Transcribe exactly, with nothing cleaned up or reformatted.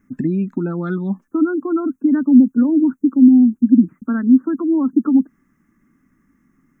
matrícula o algo. Solo el color que era como plomo, así como gris. Para mí fue como así como